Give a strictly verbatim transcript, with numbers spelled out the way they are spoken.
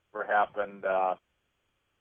happened. Uh,